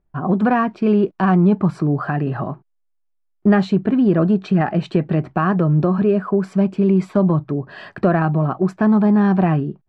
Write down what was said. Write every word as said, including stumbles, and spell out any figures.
a odvrátili a neposlúchali ho. Naši prví rodičia ešte pred pádom do hriechu svetili sobotu, ktorá bola ustanovená v raji.